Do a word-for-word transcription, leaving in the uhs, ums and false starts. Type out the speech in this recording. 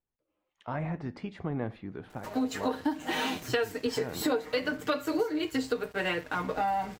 I had to teach my nephew the fact. Кучку. Сейчас еще. Все, этот поцелуй, видите, что вытворяет? А, а,